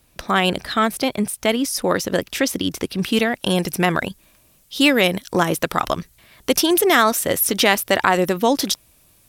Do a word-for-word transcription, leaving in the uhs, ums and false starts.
supplying a constant and steady source of electricity to the computer and its memory. Herein lies the problem. The team's analysis suggests that either the voltage